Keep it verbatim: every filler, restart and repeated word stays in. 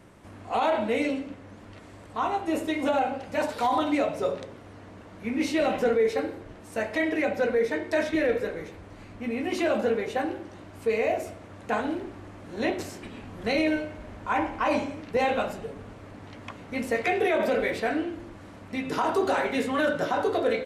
or nail, all of these things are just commonly observed. Initial observation, secondary observation, tertiary observation. In initial observation, face, tongue, lips, nail and eye, they are considered. In secondary observation, the dhatuka, it is known as dhatuka parikya.